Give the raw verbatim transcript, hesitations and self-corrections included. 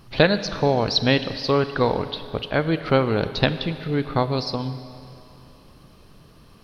The planet's core is made of solid gold, but every traveler attempting to recover some